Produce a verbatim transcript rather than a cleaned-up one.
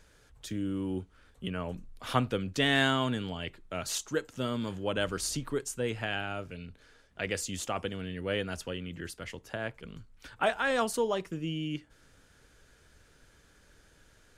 to, you know, hunt them down and like uh, strip them of whatever secrets they have. And I guess you stop anyone in your way, and that's why you need your special tech. And I, I also like the